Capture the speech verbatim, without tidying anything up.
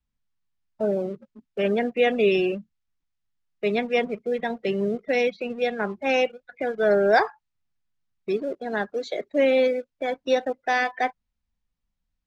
Ừ. Về nhân viên thì về nhân viên thì tôi đang tính thuê sinh viên làm thêm theo giờ á. Ví dụ như là tôi sẽ thuê theo chia theo ca ca